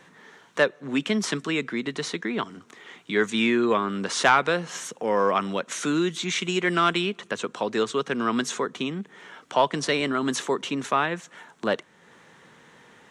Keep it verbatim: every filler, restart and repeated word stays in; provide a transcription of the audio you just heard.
that we can simply agree to disagree on. Your view on the Sabbath or on what foods you should eat or not eat, that's what Paul deals with in Romans fourteen. Paul can say in Romans fourteen five, let